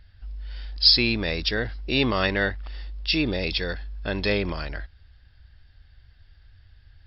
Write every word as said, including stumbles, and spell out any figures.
C major, E minor, G major, and A minor.